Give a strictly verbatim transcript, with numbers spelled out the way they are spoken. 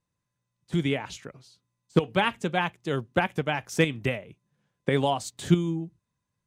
to the Astros. So back-to-back or back-to-back same day, they lost two